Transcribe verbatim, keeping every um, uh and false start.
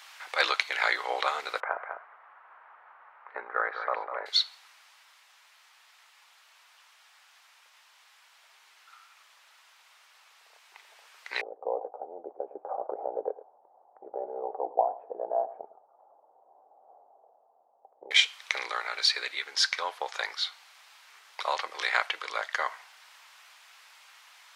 by looking at how you hold on to the path in very subtle ways. You let go of the clinging because you comprehended it. You've been able to watch it in action. You can learn how to see that even skillful things ultimately have to be let go.